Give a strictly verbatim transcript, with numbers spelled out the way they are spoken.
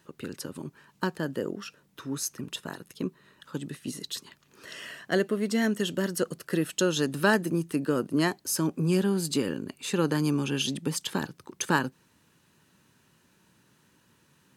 popielcową, a Tadeusz tłustym czwartkiem, choćby fizycznie. Ale powiedziałam też bardzo odkrywczo, że dwa dni tygodnia są nierozdzielne. Środa nie może żyć bez czwartku. Czwartek